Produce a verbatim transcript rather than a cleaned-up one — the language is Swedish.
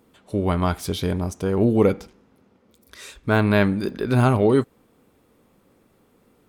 H och M-aktier senaste året. Men eh, den här har ju